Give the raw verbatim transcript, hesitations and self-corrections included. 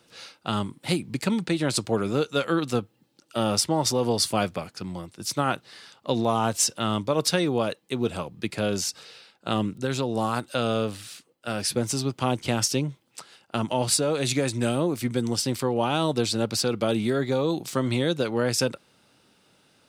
Um, hey, become a Patreon supporter. The the or the uh, smallest level is five bucks a month. It's not a lot, um, but I'll tell you what, it would help because um, there's a lot of uh, expenses with podcasting. Um, also, as you guys know, if you've been listening for a while, there's an episode about a year ago from here that where I said